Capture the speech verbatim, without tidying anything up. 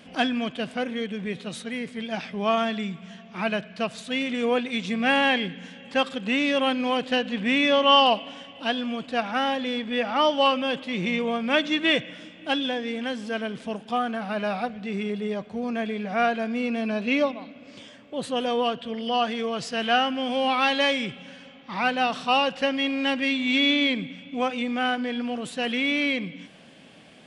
المتفرد بتصريف الأحوال على التفصيل والإجمال تقديراً وتدبيراً، المتعالي بعظمته ومجده، الذي نزل الفرقان على عبده ليكون للعالمين نذيراً. وصلوات الله وسلامه عليه على خاتم النبيين وإمام المرسلين